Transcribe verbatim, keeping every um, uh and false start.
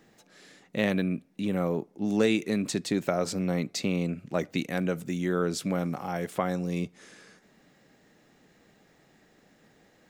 And, in, you know, late into two thousand nineteen, like the end of the year is when I finally